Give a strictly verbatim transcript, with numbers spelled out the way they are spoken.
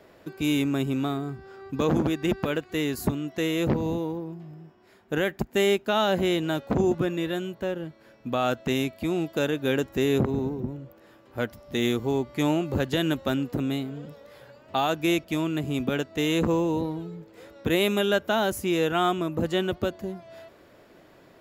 की महिमा बहुविधि पढ़ते सुनते हो, रटते काहे न खूब निरंतर, बातें क्यों कर गढ़ते हो। हटते हो क्यों भजन पंथ में, आगे क्यों नहीं बढ़ते हो। प्रेम लता सिय राम भजन पथ,